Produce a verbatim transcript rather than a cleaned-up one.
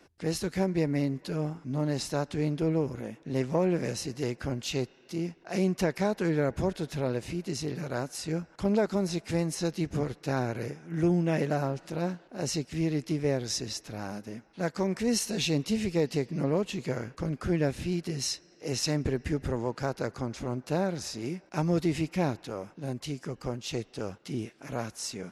Questo cambiamento non è stato indolore. L'evolversi dei concetti ha intaccato il rapporto tra la fides e la ratio, con la conseguenza di portare l'una e l'altra a seguire diverse strade. La conquista scientifica e tecnologica con cui la fides è sempre più provocata a confrontarsi ha modificato l'antico concetto di ratio.